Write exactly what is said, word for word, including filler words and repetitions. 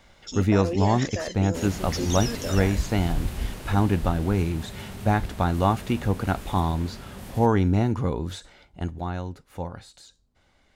reveals long expanses of light gray sand pounded by waves, backed by lofty coconut palms, hoary mangroves, and wild forests.